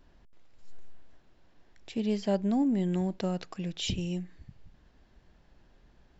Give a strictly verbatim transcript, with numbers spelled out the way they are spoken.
через одну минуту отключи